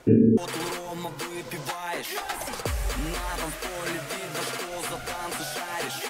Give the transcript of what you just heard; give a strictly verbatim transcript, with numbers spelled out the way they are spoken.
Рома выпиваешь, на танцполе видно, что за танцы шаришь.